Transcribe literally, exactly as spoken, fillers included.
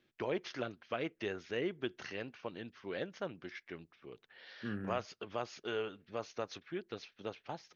deutschlandweit derselbe Trend von Influencern bestimmt wird, Mhm. was, was, äh, was dazu führt, dass, dass fast